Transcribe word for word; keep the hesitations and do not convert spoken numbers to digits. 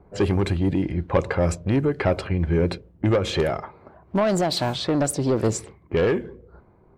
Psychemotelier.de Podcast. Liebe Katrin Wirth über Share. Moin Sascha, schön, dass du hier bist. Gell?